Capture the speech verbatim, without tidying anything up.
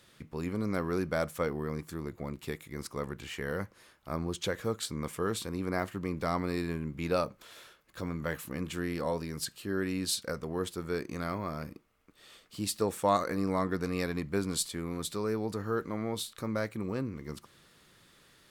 people. Even in that really bad fight where he only threw like one kick against Glover Teixeira, um, was check hooks in the first. And even after being dominated and beat up, coming back from injury, all the insecurities at the worst of it, you know, uh, he still fought any longer than he had any business to and was still able to hurt and almost come back and win against.